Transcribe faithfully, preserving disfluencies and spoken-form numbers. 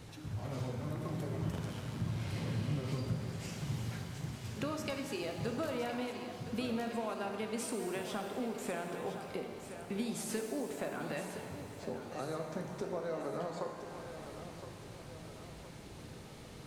Då ska vi se, då börjar vi med val av revisorer samt ordförande och eh, vice ordförande. Så, jag tänkte bara över det här sagt.